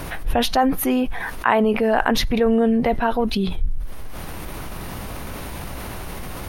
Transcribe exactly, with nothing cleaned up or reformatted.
verstand sie einige Anspielungen der Parodie.